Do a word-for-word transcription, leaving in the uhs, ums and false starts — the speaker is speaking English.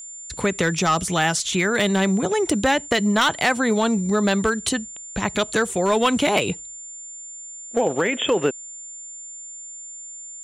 quit their jobs last year, and I'm willing to bet that not everyone remembered to pack up their four oh one k. Well, Rachel, the